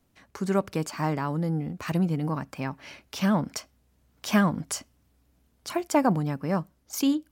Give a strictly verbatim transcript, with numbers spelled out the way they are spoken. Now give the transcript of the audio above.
부드럽게 잘 나오는 발음이 되는 것 같아요. count, count. 철자가 뭐냐고요? C